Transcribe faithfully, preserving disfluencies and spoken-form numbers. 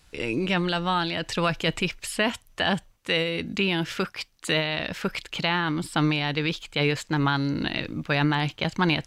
gamla vanliga tråkiga tipset att det är en fukt, fuktkräm som är det viktiga just när man börjar märka att man är